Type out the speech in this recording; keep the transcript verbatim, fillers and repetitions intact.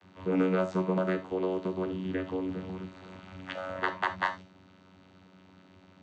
うぬがそこまでこの男に入れ込んでおる。